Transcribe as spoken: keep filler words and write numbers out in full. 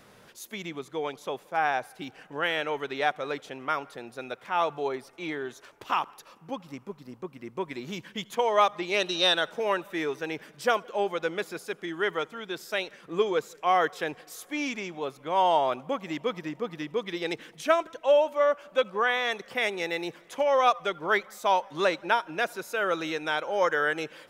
Speedy was going so fast, he ran over the Appalachian Mountains, and the cowboy's ears popped. Boogity, boogity, boogity, boogity. He, he tore up the Indiana cornfields, and he jumped over the Mississippi River through the Saint Louis Arch, and Speedy was gone. Boogity, boogity, boogity, boogity. And he jumped over the Grand Canyon, and he tore up the Great Salt Lake, not necessarily in that order, and he